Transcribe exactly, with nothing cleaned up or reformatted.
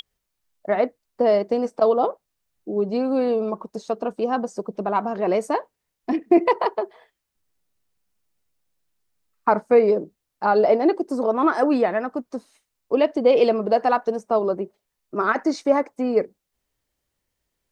لعبت تنس طاولة، ودي ما كنتش شاطرة فيها بس كنت بلعبها غلاسة. حرفيا. آه، لان انا كنت صغننه قوي، يعني انا كنت في اولى ابتدائي لما بدات العب تنس طاوله دي، ما قعدتش فيها كتير.